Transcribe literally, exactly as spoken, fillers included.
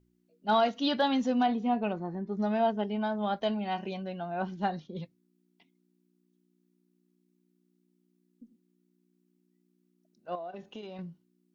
No, es que yo también soy malísima con los acentos, no me va a salir nada, me voy a terminar riendo y no me va a salir. No, es que